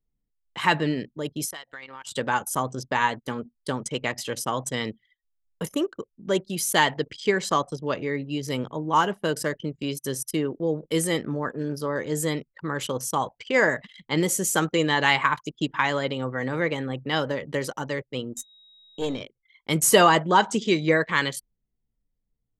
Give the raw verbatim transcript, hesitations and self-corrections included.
have been, like you said, brainwashed about salt is bad, don't don't take extra salt in. I think, like you said, the pure salt is what you're using. A lot of folks are confused as to, well, isn't Morton's or isn't commercial salt pure? And this is something that I have to keep highlighting over and over again. Like, no, there, there's other things in it. And so I'd love to hear your kind of